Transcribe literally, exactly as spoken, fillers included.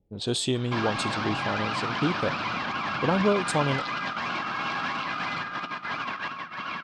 So assuming he wanted to refinance and keep it. But I worked on an